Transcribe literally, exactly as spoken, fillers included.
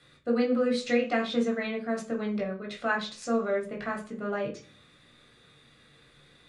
The wind blew straight dashes of rain across the window, which flashed silver as they passed through the light.